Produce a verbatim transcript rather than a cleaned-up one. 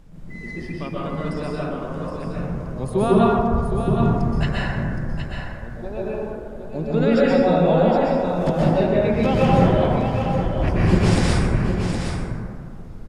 Bonsoir. Bonsoir. On te connaît, je crois. Non,